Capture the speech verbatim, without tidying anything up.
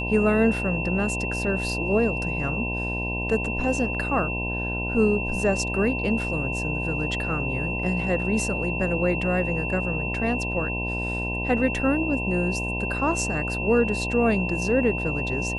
He learned from domestic serfs loyal to him that the peasant Karp, who possessed great influence in the village commune and had recently been away driving a government transport, had returned with news that the Cossacks were destroying deserted villages